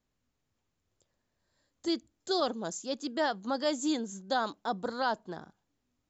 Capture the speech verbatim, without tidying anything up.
ты тормоз я тебя в магазин сдам обратно